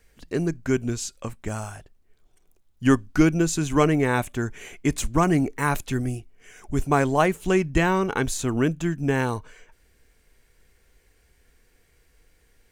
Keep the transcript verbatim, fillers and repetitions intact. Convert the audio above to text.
in the goodness of God. Your goodness is running after, it's running after me. With my life laid down, I'm surrendered now.